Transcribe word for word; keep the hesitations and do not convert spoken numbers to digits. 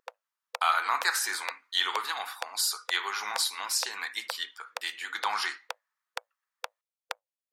À l'intersaison, il revient en France et rejoint son ancienne équipe des Ducs d'Angers.